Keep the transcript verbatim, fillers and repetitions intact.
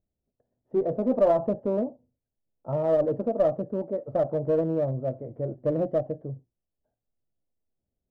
Sí, eso que probaste tú, ah, vale, eso que probaste tú, que, o sea, ¿con qué venían? O sea, ¿qué, qué, qué les echaste tú?